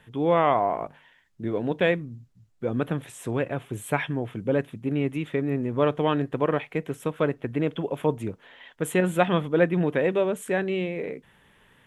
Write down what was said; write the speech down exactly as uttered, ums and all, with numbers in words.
الموضوع بيبقى متعب عامة في السواقة في الزحمة وفي البلد في الدنيا دي، فاهمني؟ ان بره طبعا انت بره حكاية السفر انت الدنيا بتبقى فاضية، بس هي الزحمة في البلد دي متعبة بس يعني.